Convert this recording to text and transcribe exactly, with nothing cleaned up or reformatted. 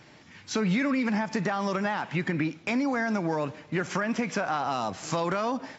So you don't even have to download an app. You can be anywhere in the world. Your friend takes a, a, a photo,